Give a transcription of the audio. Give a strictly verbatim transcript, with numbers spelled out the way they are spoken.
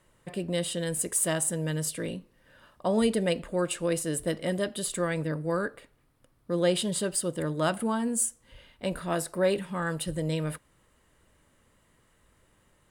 recognition and success in ministry, only to make poor choices that end up destroying their work, relationships with their loved ones, and cause great harm to the name of